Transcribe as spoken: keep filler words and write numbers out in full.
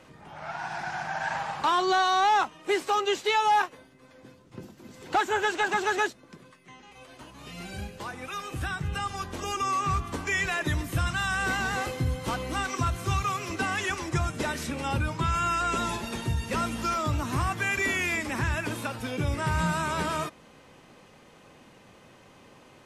Allah! Piston düştü ya la! Kaç kaç kaç kaç kaç kaç! Ayrılsak da mutluluk dilerim sana. Katlanmak zorundayım gözyaşlarıma. Yazdığın haberin her satırına.